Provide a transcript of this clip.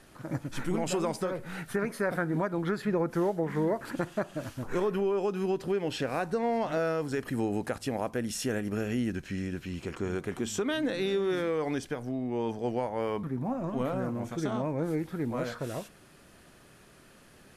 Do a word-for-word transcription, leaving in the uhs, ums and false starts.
J'ai plus grand-chose en stock. C'est vrai que c'est la fin du mois, donc je suis de retour. Bonjour. Heureux de vous, heureux de vous retrouver, mon cher Adam. Euh, vous avez pris vos, vos quartiers en rappel ici à la librairie depuis, depuis quelques, quelques semaines et euh, on espère vous, vous revoir... Euh... Tous les mois, hein, ouais, on va faire tous ça. Les mois, ouais, ouais, tous les mois, ouais. Je serai là.